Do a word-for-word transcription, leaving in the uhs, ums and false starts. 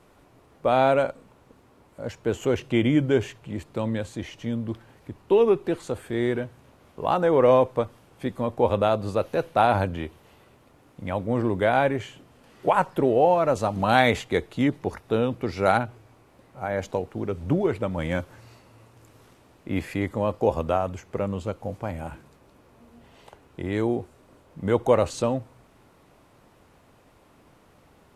para as pessoas queridas que estão me assistindo, que toda terça-feira, lá na Europa, ficam acordados até tarde, em alguns lugares, quatro horas a mais que aqui, portanto, já a esta altura, duas da manhã, e ficam acordados para nos acompanhar. Eu, meu coração